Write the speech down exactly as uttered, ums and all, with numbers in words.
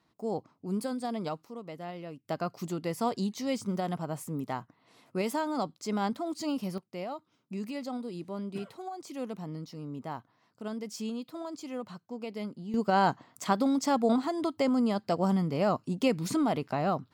운전자는 옆으로 매달려 있다가 구조돼서 이 주의 진단을 받았습니다. 외상은 없지만 통증이 계속되어 육 일 정도 입원 뒤 통원 치료를 받는 중입니다. 그런데 지인이 통원 치료로 바꾸게 된 이유가 자동차 보험 한도 때문이었다고 하는데요. 이게 무슨 말일까요?